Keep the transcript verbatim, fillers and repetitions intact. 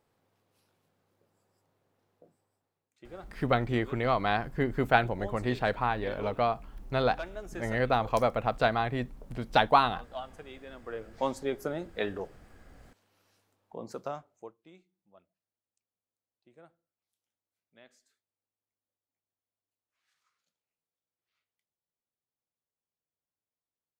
คือบางทีคุณนึกออกไหมคือคือแฟนผมเป็นคนที่ใช้ผ้าเยอะแล้วก็นั่นแหละอย่างไงก็ตามเขาแบบประทับใจมากที่ใจกว้างอ่ะ